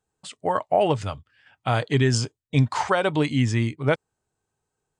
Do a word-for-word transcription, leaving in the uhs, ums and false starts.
or all of them. Uh, it is incredibly easy. That's